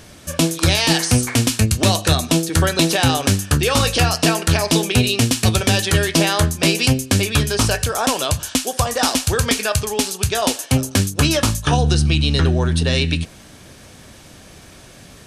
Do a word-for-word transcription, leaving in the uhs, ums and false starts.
Yes! Welcome to Friendly Town, the only count town council meeting of an imaginary town, maybe, maybe in this sector, I don't know. We'll find out. We're making up the rules as we go. We have called this meeting into order today because